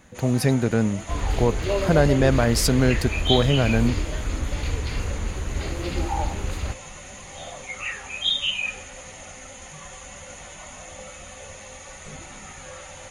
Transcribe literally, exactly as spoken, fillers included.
동생들은 곧 하나님의 말씀을 듣고 행하는